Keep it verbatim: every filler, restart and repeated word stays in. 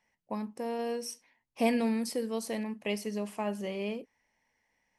Quantas renúncias você não precisou fazer